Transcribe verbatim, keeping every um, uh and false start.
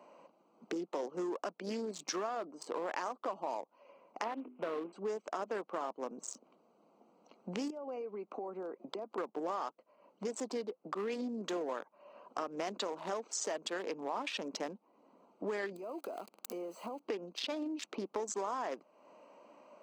people who abuse drugs or alcohol, and those with other problems. V O A reporter Deborah Block visited Green Door, a mental health center in Washington, where yoga is helping change people's lives.